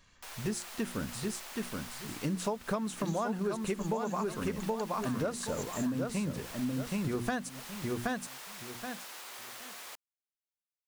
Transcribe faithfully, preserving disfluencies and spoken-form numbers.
This difference, this difference, the insult comes from one who is capable of offering capable of offering and does so and maintains it and maintains the offense, the offense, the offense.